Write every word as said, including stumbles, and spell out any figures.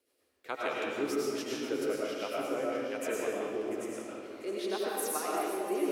Katja, du wirst bestimmt der zweiten Staffel sein. Erzähl mal, worum geht's denn da? In Staffel zwei